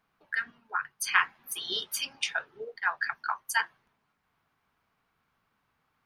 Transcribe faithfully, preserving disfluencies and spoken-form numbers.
毛巾或刷子清除污垢及角質